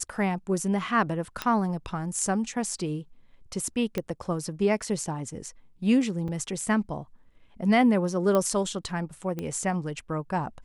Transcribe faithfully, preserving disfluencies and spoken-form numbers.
Cramp was in the habit of calling upon some trustee to speak at the close of the exercises, usually Mister Semple, and then there was a little social time before the assemblage broke up.